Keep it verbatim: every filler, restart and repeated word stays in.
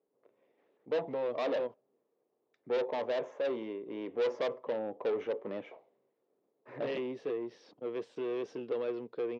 Bom, boa, olha, boa, boa conversa e, e boa sorte com, com o japonês. É isso, é isso. A ver se, se lhe dou mais um bocadinho.